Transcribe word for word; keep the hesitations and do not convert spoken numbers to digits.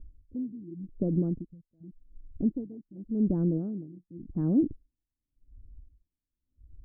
"Indeed," said Monte Cristo, "and so those gentlemen down there are men of great talent?"